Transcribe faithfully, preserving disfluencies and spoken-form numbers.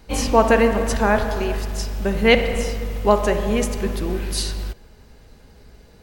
Weet wat er in het hart leeft, begrijpt wat de geest bedoelt.